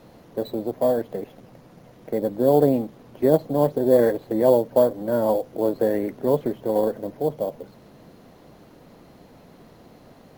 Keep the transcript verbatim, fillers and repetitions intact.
This is the fire station. Okay, the building just north of there, it's the yellow part now, was a grocery store and a post office.